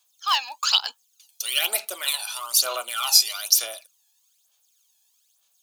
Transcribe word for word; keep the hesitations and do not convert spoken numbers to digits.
Hae mukaan. Tuo jännittäminen on sellainen asia, että se